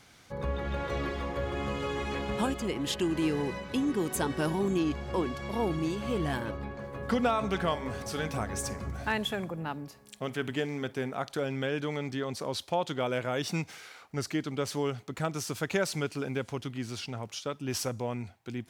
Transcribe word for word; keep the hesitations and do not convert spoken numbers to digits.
Heute im Studio Ingo Zamperoni und Romy Hiller. Guten Abend, willkommen zu den Tagesthemen. Einen schönen guten Abend. Und wir beginnen mit den aktuellen Meldungen, die uns aus Portugal erreichen. Und es geht um das wohl bekannteste Verkehrsmittel in der portugiesischen Hauptstadt Lissabon. Beliebt